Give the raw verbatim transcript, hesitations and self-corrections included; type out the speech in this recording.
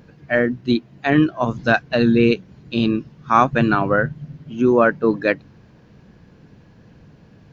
At the end of the alley in half an hour you are to get